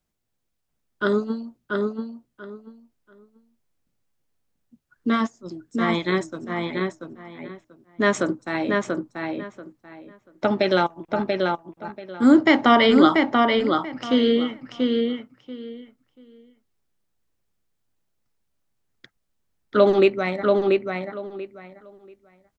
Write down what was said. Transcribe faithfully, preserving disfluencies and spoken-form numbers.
อ๋ออ๋ออ๋ออ๋อน่าสนใจน่าสนใจน่าสนใจน่าสนใจน่าสนใจน่าสนใจต้องไปลองต้องไปลองต้องไปลองเออแปดตอนเองเหรอเออแปดตอนเองเหรอโอเคโอเคโอเคลงลิสต์ไว้ละลงลิสต์ไว้ละลงลิสต์ไว้ละลงลิสต์ไว้ละ